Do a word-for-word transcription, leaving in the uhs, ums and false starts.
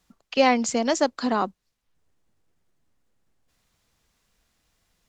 के एंड से है ना सब खराब।